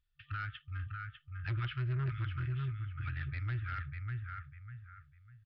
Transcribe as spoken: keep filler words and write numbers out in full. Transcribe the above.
Prático, né? Prático, né? Eu gosto de fazer na mão, mas é bem mais rápido, bem mais rápido, bem mais rápido, bem mais rápido.